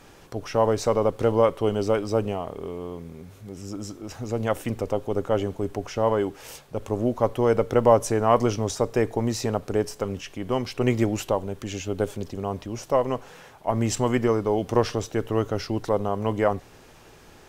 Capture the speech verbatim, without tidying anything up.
pokušavaju sada da prevla, to im je zadnja, zadnja finta, tako da kažem, koji pokušavaju da provuka, to je da prebace nadležnost sa te komisije na predstavnički dom, što nigdje u Ustavu ne piše, što je definitivno antiustavno, a mi smo vidjeli da u prošlosti je trojka šutla na mnoge